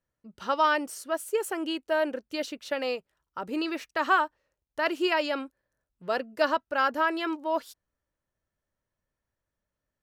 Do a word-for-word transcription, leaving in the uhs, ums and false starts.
भवान् स्वस्य सङ्गीतनृत्यशिक्षणे अभिनिविष्टः तर्हि अयं वर्गः प्राधान्यं वोह्यते।